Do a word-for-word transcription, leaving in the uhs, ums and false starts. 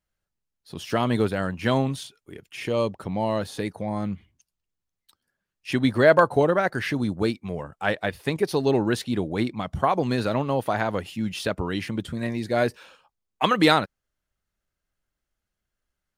So Strami goes Aaron Jones. We have Chubb, Kamara, Saquon. Should we grab our quarterback or should we wait more? I, I think it's a little risky to wait. My problem is I don't know if I have a huge separation between any of these guys. I'm going to be honest.